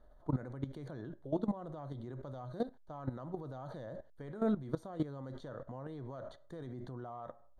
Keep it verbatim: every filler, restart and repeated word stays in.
நடவடிக்கைகள் போதுமானதாக இருப்பதாக தான் நம்புவதாக பெடரல் விவசாய அமைச்சர் மொரே வர்ட் தெரிவித்துள்ளார்.